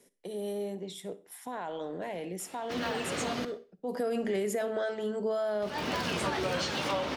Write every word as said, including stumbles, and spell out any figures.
É, deixa eu... Falam, é, eles falam inglês como... porque o inglês é uma língua portuguesa, né?